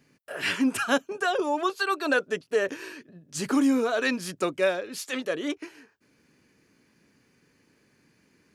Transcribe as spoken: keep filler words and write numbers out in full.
だんだん面白くなってきて、自己流アレンジとかしてみたり。